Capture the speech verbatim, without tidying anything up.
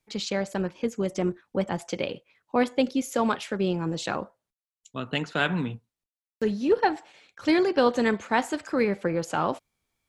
to share some of his wisdom with us today. Horst, thank you so much for being on the show. Well, thanks for having me. So you have clearly built an impressive career for yourself.